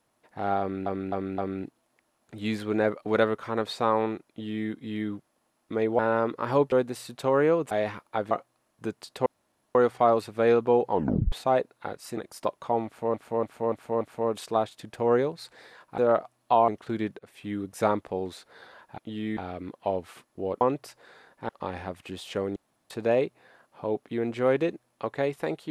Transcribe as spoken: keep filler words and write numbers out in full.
Um, um, um, use whatever, whatever kind of sound you you may want. Um, I hope you enjoyed this tutorial. I, I've got the tutorial files available on the website at synax dot com forward, forward, forward, forward, forward slash tutorials. Uh, there are included a few examples uh, you, um, of what I want. Uh, I have just shown you today. Hope you enjoyed it. Okay, thank you.